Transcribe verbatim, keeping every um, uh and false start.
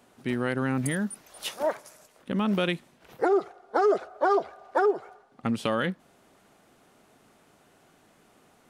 Be right around here. Come on, buddy. I'm sorry.